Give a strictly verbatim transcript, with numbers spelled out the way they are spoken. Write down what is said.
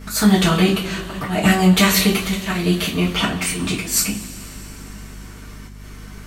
So Nadolig, mae angen dathlu gyda teulu cyn i'r plant fynd i gysgu.